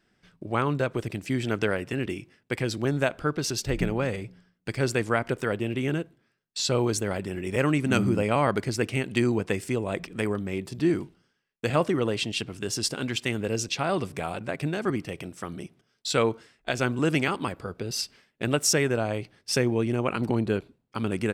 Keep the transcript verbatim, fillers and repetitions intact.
wound up with a confusion of their identity, because when that purpose is taken away, because they've wrapped up their identity in it, so is their identity. They don't even know mm-hmm. who they are because they can't do what they feel like they were made to do. The healthy relationship of this is to understand that as a child of God, that can never be taken from me. So as I'm living out my purpose, and let's say that I say, well, you know what, I'm going to I'm going to get